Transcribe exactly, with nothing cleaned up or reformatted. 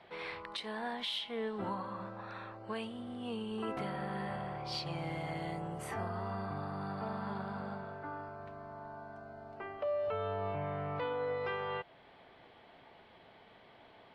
这是我唯一的线索。